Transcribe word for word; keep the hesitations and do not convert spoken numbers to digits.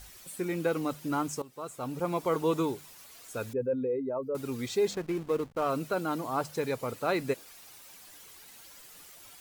Cylinder ಮತ್ ನಾನ್ ಸ್ವಲ್ಪ ಸಂಭ್ರಮ ಪಡ್ಬೋದು. ಸದ್ಯದಲ್ಲೇ ಯಾವ್ದಾದ್ರೂ ವಿಶೇಷ ಡೀಲ್ ಬರುತ್ತಾ ಅಂತ ನಾನು ಆಶ್ಚರ್ಯ ಪಡ್ತಾ ಇದ್ದೆ.